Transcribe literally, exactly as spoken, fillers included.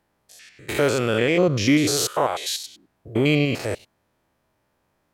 Because in the name of Jesus Christ, we need Him.